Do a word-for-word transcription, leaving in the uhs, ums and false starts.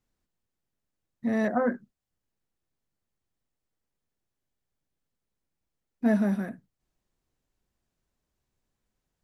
えー、あ、はいはいはい。